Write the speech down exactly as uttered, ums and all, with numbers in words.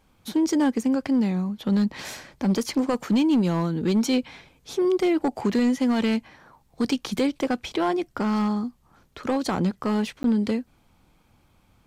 순진하게 생각했네요. 저는 남자친구가 군인이면 왠지 힘들고 고된 생활에 어디 기댈 데가 필요하니까 돌아오지 않을까 싶었는데